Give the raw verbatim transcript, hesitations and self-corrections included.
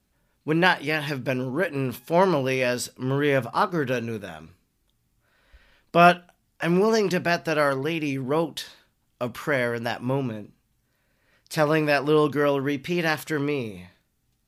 would not yet have been written formally as Maria of Agreda knew them. But I'm willing to bet that Our Lady wrote a prayer in that moment, telling that little girl, repeat after me,